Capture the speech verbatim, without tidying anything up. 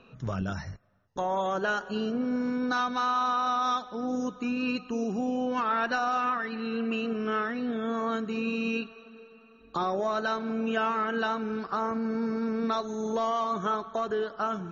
वाला है। क़ाल इन्नमा ऊतीतुहु अला इल्मिन इंदी अवलम यअलम अन्नल्लाह क़द